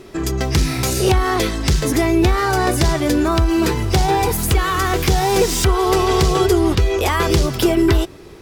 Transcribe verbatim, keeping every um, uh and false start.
Я сгоняла за вином без всякой шутки. Я в юбке ми